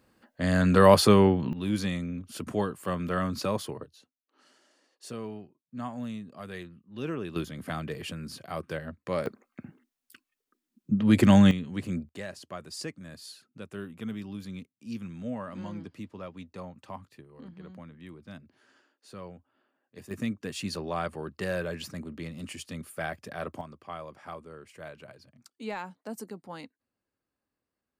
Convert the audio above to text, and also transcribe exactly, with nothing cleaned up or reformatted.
and they're also losing support from their own sellswords. So not only are they literally losing foundations out there, but we can only we can guess by the sickness that they're going to be losing it even more among mm. the people that we don't talk to or mm-hmm. get a point of view within. So if they think that she's alive or dead, I just think would be an interesting fact to add upon the pile of how they're strategizing. Yeah, that's a good point.